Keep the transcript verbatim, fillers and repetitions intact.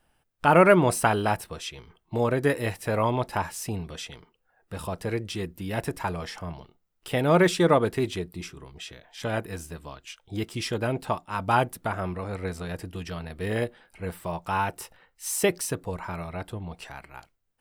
قرار مسلط باشیم، مورد احترام و تحسین باشیم به خاطر جدیت تلاش هامون. کنارش یه رابطه جدی شروع میشه، شاید ازدواج، یکی شدن تا ابد به همراه رضایت دو جانبه، رفاقت، سکس پرحرارت و مکرر.